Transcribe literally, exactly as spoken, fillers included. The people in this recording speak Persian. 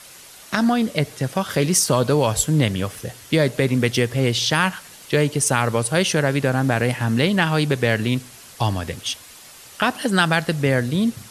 اما این اتفاق خیلی ساده و آسون نمیفته. بیایید بریم به جبهه شرق، جایی که سربازهای شوروی دارن برای حمله نهایی به برلین آماده میشن. قبل از نبرد برلین،